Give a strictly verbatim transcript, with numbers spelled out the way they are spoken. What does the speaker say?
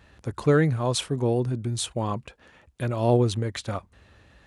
The clearinghouse for gold had been swamped, and all was mixed up.